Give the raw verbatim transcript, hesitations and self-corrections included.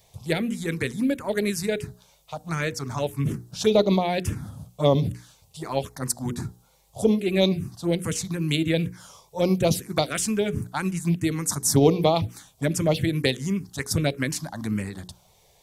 Die haben die hier in Berlin mit organisiert, hatten halt so einen Haufen Schilder gemalt, ähm, die auch ganz gut rumgingen, so in verschiedenen Medien. Und das Überraschende an diesen Demonstrationen war, wir haben zum Beispiel in Berlin sechshundert Menschen angemeldet.